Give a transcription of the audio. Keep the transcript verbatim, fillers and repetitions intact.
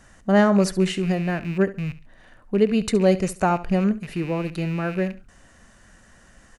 Well, I almost wish you had not written. Would it be too late to stop him if you wrote again, Margaret?